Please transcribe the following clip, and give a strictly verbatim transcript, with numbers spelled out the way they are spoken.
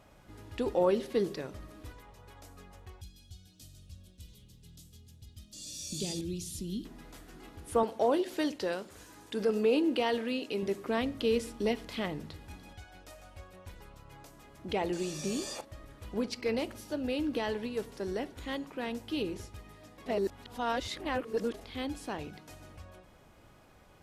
to oil filter. Gallery C. From oil filter to the main gallery in the crankcase left hand. Gallery D, which connects the main gallery of the left hand crankcase to the left hand side.